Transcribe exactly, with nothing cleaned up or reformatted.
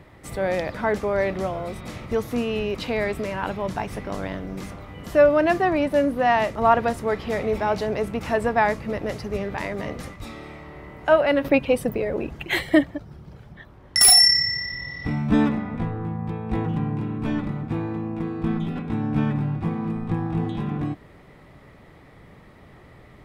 Or cardboard rolls. You'll see chairs made out of old bicycle rims. So one of the reasons that a lot of us work here at New Belgium is because of our commitment to the environment. Oh, and a free case of beer a week.